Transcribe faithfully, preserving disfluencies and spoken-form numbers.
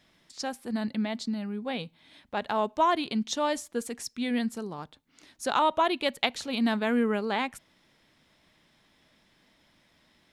just in an imaginary way. But our body enjoys this experience a lot. So our body gets actually in a very relaxed